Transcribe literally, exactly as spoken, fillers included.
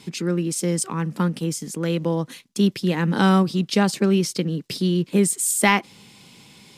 which releases on Funcase's label, D P M O. He just released an E P. His set